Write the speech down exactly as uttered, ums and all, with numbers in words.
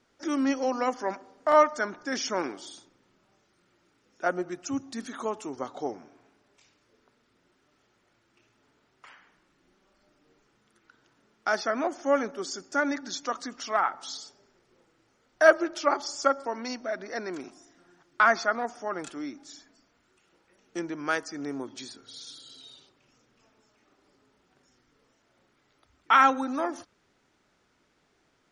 Rescue me, O Lord, from all temptations that may be too difficult to overcome. I shall not fall into satanic destructive traps. Every trap set for me by the enemy, I shall not fall into it. In the mighty name of Jesus. I will not